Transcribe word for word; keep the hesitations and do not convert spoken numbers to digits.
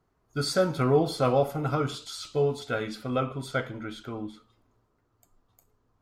The centre also often hosts sports days for local secondary schools.